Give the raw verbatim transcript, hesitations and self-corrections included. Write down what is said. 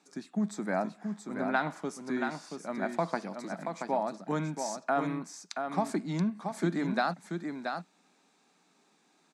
langfristig gut zu werden, gut zu und, werden. Um langfristig, und um langfristig ähm, erfolgreich auch zu sein im Sport. Und, ähm, und ähm, Koffein, Koffein führt eben dazu,